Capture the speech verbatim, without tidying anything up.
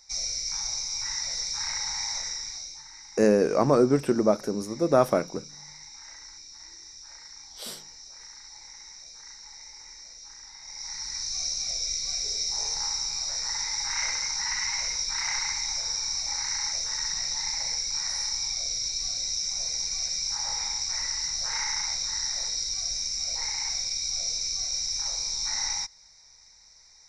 Ee, ama öbür türlü baktığımızda da daha farklı.